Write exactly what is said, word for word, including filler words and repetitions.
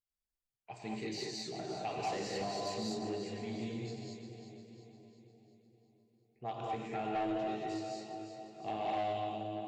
I think it's like about the same size as small and mediums. Like I think our large is uh